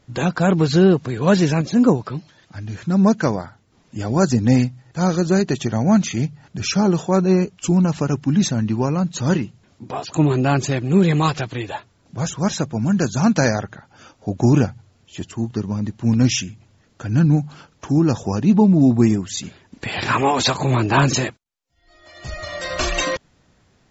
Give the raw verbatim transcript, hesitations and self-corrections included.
دا کار به زه په یوازې ځان څنګه وکم؟ اندېښنه مه کوه، یوازې نه یې، ته هغه ځای ته چې روان شي د شا له خوا د څو نفره پولیس انډیوالان څاري. بس قومندان صاحب نور یې ماته پرېږده. بس ورسه په منډه ځان تیار که، خو ګوره چې څوک در باندې پوه نه شي، که نه نو ټوله خواري به مو وبه یوسي. بېغمه اوسه قومندان صاحب.